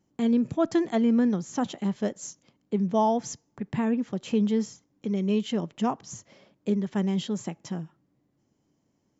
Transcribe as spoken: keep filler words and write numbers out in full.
An important element of such efforts involves preparing for changes in the nature of jobs in the financial sector